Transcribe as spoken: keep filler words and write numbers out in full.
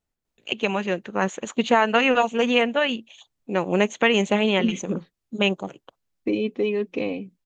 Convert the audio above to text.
Ay, qué emoción, tú vas escuchando y vas leyendo y no, una experiencia genialísima. Me encanta. Sí, te digo que